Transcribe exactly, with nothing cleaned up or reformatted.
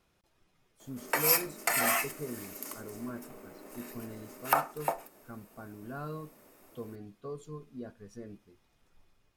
Sus flores son pequeñas, aromáticas y con el fruto campanulado, tomentoso y acrescente.